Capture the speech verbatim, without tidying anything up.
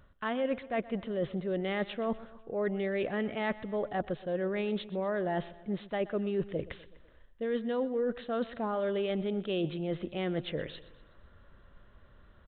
I had expected to listen to a natural, ordinary, unactable episode arranged more or less in stichomusics. There is no work so scholarly and engaging as The Amateurs.